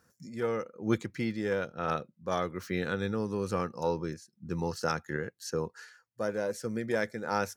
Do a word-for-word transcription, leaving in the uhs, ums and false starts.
your Wikipedia uh, biography, and I know those aren't always the most accurate. So, but uh, so maybe I can ask